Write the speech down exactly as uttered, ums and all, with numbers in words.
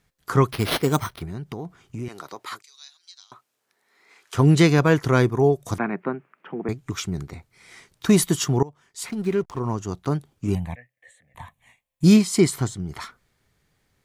그렇게 시대가 바뀌면 또 유행가도 바뀌어가야 합니다. 경제개발 드라이브로 고단했던 천구백육십 년대 트위스트 춤으로 생기를 불어넣어 주었던 유행가를 듣습니다. 이 시스터즈입니다.